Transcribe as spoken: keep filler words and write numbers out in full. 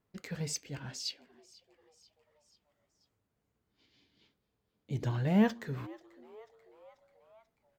Quelques respirations. Et dans l'air que vous